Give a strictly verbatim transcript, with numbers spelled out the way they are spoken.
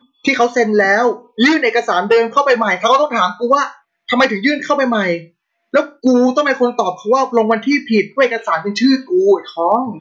ที่เขาเซ็นแล้วยื่นเอกสารเดิมเข้าไปใหม่เขาก็ต้องถามกูว่าทำไมถึงยื่นเข้าไปใหม่แล้วกูต้องเป็นคนตอบเขาว่าลงวันที่ผิดด้วยเอกสารเป็นชื่อกูไอ้ท้อง